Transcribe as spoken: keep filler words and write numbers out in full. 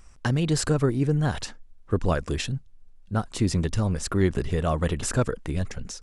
"I may discover even that," replied Lucian, not choosing to tell Miss Greaves that he had already discovered the entrance.